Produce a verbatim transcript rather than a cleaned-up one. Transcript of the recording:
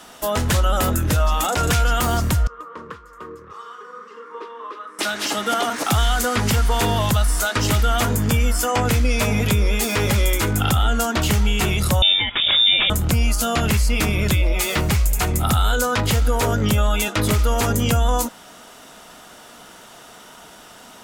کنم یار دارم وابستن شدم الان که وابستن شدم میذاری میری الان که میخوام میذاری سیری الان که دنیای تو دنیا